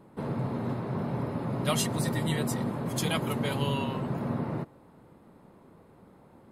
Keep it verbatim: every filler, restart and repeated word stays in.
Další pozitivní věci. Včera proběhl